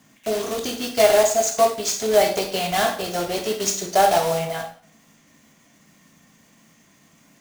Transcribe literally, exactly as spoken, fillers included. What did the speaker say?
Urrutitik errazazko piztu daitekeena edo beti piztuta dagoena.